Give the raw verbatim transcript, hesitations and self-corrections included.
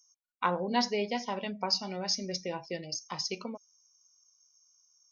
Algunas de ellas abren paso a nuevas investigaciones, así como